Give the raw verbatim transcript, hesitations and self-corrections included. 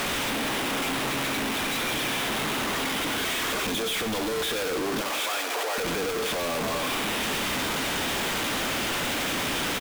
And just from the looks at it, we're going to find quite a bit of um,